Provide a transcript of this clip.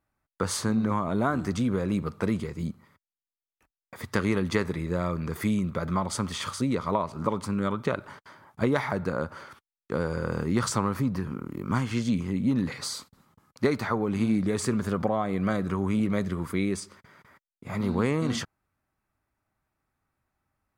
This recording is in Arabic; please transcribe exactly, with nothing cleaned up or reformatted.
بس انه الان تجيبها لي بالطريقه ذي في التغيير الجذري ذا والنفين بعد ما رسمت الشخصيه خلاص، لدرجه انه يا رجال اي احد يخسر من الفيد ما يجي ينلحس، يا يتحول هيل يا يصير مثل براين ما يدري هو هيل ما يدري هو فيس، يعني وين